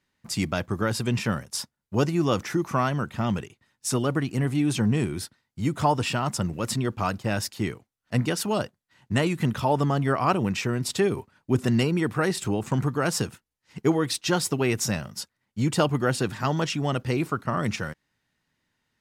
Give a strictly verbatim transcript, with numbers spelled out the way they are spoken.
To you by Progressive Insurance. Whether you love true crime or comedy, celebrity interviews or news, you call the shots on what's in your podcast queue. And guess what? Now you can call them on your auto insurance too with the Name Your Price tool from Progressive. It works just the way it sounds. You tell Progressive how much you want to pay for car insurance.